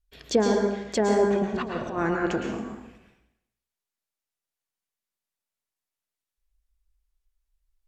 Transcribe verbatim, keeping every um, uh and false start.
加加冲泡花那种吗？